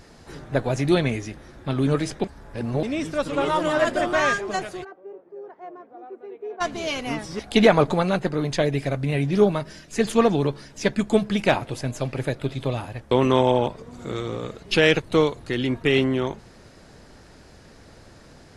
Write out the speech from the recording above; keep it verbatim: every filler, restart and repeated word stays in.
da quasi due mesi, ma lui non risponde. Non... Ministro, sulla nomina del prefetto. Va bene. Chiediamo al comandante provinciale dei Carabinieri di Roma se il suo lavoro sia più complicato senza un prefetto titolare. Sono eh, certo che l'impegno